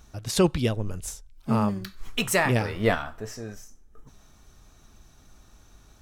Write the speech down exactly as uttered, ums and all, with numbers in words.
uh, the soapy elements. Um, exactly. Yeah. yeah. This is